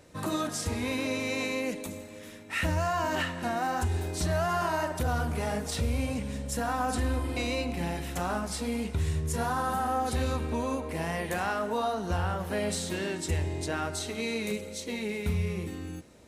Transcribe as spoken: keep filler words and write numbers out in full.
故事哈哈，这段感情早就应该放弃，早就不该让我浪费时间找奇迹。